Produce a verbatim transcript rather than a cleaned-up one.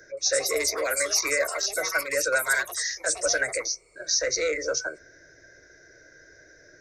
segells, igualment si les famílies ho demanen, es posen aquests segells o se'n